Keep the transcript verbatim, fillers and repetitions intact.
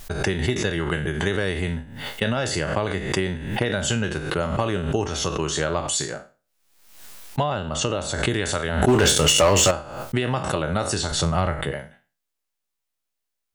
Otettiin Hitlerjugendin riveihin ja naisia palkittiin heidän synnytettyään paljon puhdassotuisia lapsia. Maailma sodassa -kirjasarjan kuudestoista osa vie matkalle Natsi-Saksan arkeen.